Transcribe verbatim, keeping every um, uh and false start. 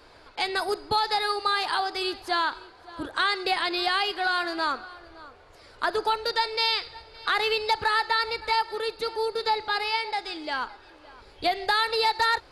എന്ന ഉദ്ബോധനവുമായി അവതരിച്ച ഖുർആന്റെ അനുയായികളാണ് നാം. അതുകൊണ്ട് തന്നെ അറിവിന്റെ പ്രാധാന്യത്തെ കുറിച്ച് കൂടുതൽ പറയേണ്ടതില്ല. എന്താണ് യഥാർത്ഥ